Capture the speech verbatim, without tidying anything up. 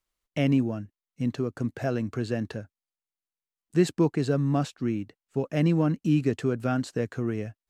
anyone into a compelling presenter. This book is a must-read for anyone eager to advance their career